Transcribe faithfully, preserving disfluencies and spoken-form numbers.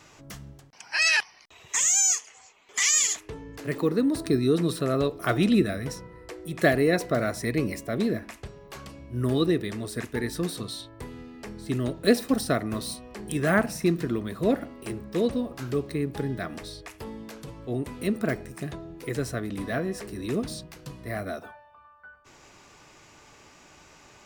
Recordemos que Dios nos ha dado habilidades y tareas para hacer en esta vida. No debemos ser perezosos, sino esforzarnos y dar siempre lo mejor en todo lo que emprendamos. Pon en práctica esas habilidades que Dios te ha dado.